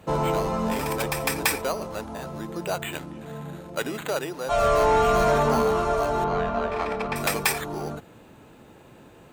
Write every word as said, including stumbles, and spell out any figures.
shown may affect human development and reproduction. A new study led by Doctor Sean Swan of Sinai Medical School